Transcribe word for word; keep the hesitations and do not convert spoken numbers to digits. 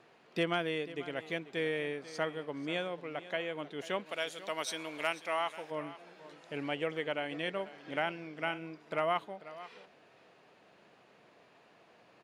Tema de, de que la gente salga con miedo por las calles de Constitución, para eso estamos haciendo un gran trabajo con el mayor de Carabineros, gran, gran trabajo.